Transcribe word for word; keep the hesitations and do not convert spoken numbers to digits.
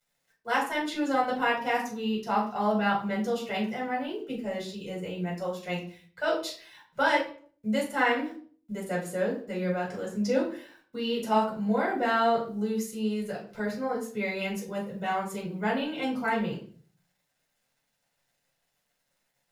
Last time she was on the podcast, we talked all about mental strength and running because she is a mental strength coach. But this time, this episode that you're about to listen to, we talk more about Lucy's personal experience with balancing running and climbing.